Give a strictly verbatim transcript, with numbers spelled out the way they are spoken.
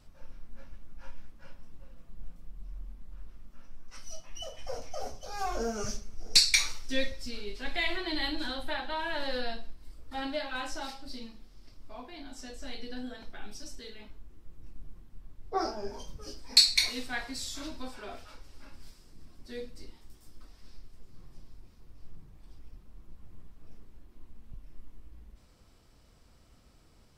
Dygtig. Der gav han en anden adfærd. Der øh, var han ved at rejse op på sine forben og sætte sig i det, der hedder en bamsestilling. Det er faktisk super flot. Dygtig.